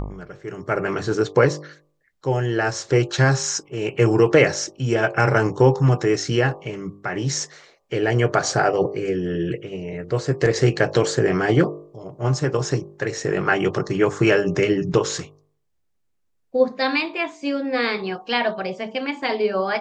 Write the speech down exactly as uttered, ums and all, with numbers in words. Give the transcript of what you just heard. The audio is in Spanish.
me refiero un par de meses después, con las fechas eh, europeas y a, arrancó, como te decía, en París el año pasado, el eh, doce, trece y catorce de mayo, o once, doce y trece de mayo, porque yo fui al del doce. Justamente hace un año, claro, por eso es que me salió